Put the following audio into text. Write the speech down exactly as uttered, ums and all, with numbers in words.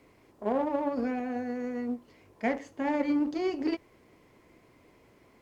Ого, как старенький глин.